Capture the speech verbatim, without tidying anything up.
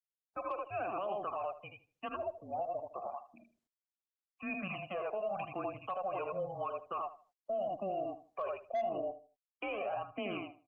joka syö valtavasti ja nukkuu avuttomasti. Tyypillisiä kommunikointitapoja muun muassa U Q tai Q, E M T